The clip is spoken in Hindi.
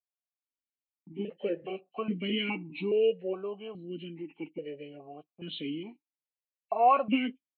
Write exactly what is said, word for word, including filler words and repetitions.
बिल्कुल, बिल्कुल भई आप जो बोलोगे वो जनरेट करके दे देगा वो, इतना सही है। और भी